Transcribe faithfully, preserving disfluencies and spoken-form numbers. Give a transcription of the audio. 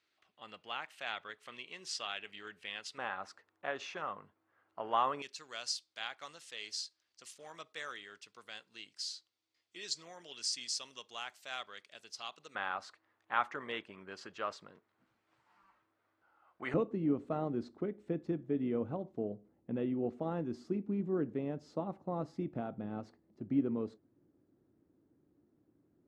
on the black fabric from the inside of your advanced mask, as shown, allowing it to rest back on the face to form a barrier to prevent leaks. It is normal to see some of the black fabric at the top of the mask after making this adjustment. We hope that you have found this quick fit tip video helpful and that you will find the Sleepweaver Advanced Soft Cloth C PAP Mask to be the most